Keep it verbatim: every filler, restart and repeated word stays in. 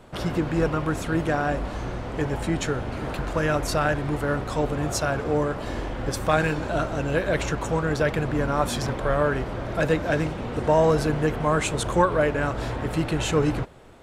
He can be a number three guy in the future. He can play outside and move Aaron Colvin inside, or is finding a, an extra corner, is that going to be an off-season priority? I think I think the ball is in Nick Marshall's court right now. If he can show he can